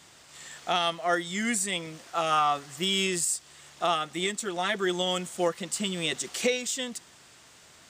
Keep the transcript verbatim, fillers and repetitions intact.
um, are using uh, these, uh, the interlibrary loan for continuing education,